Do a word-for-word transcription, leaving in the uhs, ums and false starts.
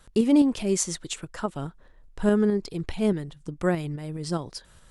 Even in cases which recover, permanent impairment of the brain may result.